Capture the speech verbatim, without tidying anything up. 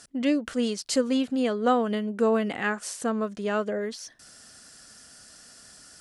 Do please to leave me alone and go and ask some of the others.